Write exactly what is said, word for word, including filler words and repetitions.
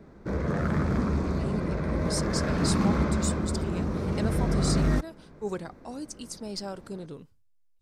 Seksuele smok tussen ons drieën en we fantaseerden hoe we daar ooit iets mee zouden kunnen doen.